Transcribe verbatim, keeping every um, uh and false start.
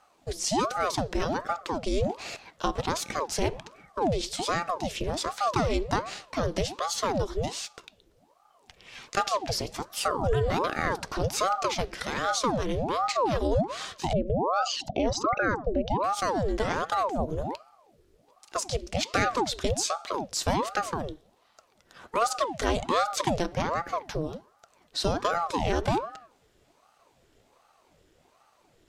zieht also Permakultur, aber das Konzept, um nicht zu sagen die Philosophie dahinter, kannte ich bisher noch nicht. Da gibt es etwa Zonen, eine Art konzentrischer Kreise um einen Menschen herum, die eben nicht erst im Garten beginnen, sondern in der eigenen Wohnung. Es gibt Gestaltungsprinzipien, zwölf davon. Und es gibt drei Arten der Permakultur: Sorge um die Erde,